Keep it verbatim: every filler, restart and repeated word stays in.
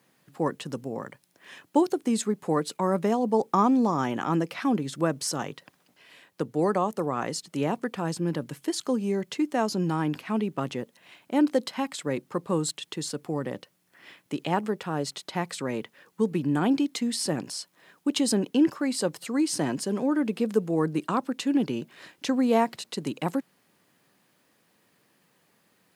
report to the board. Both of these reports are available online on the county's website. The board authorized the advertisement of the fiscal year two thousand nine county budget and the tax rate proposed to support it. The advertised tax rate will be ninety-two cents, which is an increase of three cents in order to give the board the opportunity to react to the ever